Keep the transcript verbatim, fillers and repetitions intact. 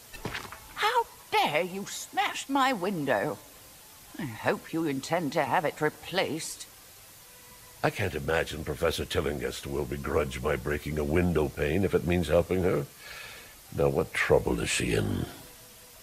How dare you smash my window? I hope you intend to have it replaced. I can't imagine Professor Tillinghast will begrudge my breaking a window pane if it means helping her. Now, what trouble is she in?